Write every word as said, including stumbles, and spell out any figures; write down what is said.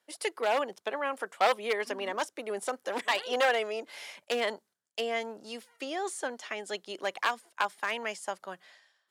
used to grow, and it's been around for twelve years. I mean, I must be doing something right. You know what I mean? And and you feel sometimes like you like I'll I'll find myself going,